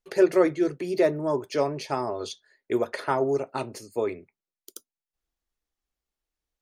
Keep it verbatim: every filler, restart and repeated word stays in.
Pêl-droediwr byd-enwog John Charles yw y cawr adfwyn.